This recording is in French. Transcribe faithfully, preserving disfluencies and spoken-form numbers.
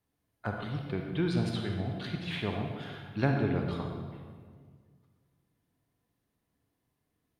abrite deux instruments très différents l'un de l'autre.